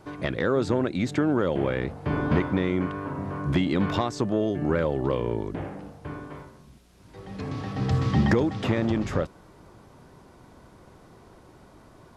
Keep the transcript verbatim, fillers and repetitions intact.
and Arizona Eastern Railway, nicknamed the Impossible Railroad. Goat Canyon Trestle.